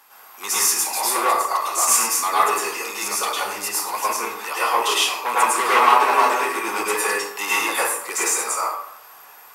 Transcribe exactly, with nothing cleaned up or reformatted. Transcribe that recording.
民事从事了abgelassen, narrated in these challenges confronting their operation.